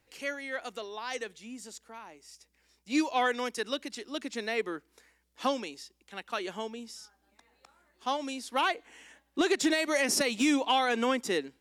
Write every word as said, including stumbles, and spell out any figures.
carrier of the light of Jesus Christ. You are anointed. Look at your, look at your neighbor. Homies. Can I call you homies? Homies, right? Look at your neighbor and say, you are anointed.